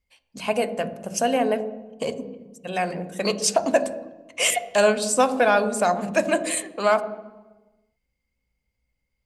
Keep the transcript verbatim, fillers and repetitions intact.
الحاجة، طب طب صلي على النبي. صلي على النبي، ما تخانقش عامة. انا مش صف العروسة عامة. انا ما